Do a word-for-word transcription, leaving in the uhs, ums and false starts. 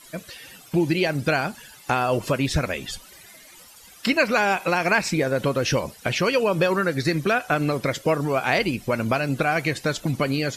eh, podria entrar a oferir serveis. Quina és la, la gràcia de tot això? Això ja ho vam veure un exemple en el transport aeri, quan van entrar aquestes companyies